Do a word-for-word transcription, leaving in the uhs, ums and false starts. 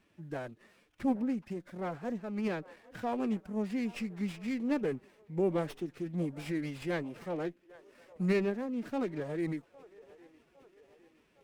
دان توبلی پێکڕا هەر هەمویان خاوەنی پرۆژەیەکی گشتگیر نەبن بۆ باشترکردنی بژێوی ژیانی خەڵک. نوێنەرانی خەڵک لە هەرێمی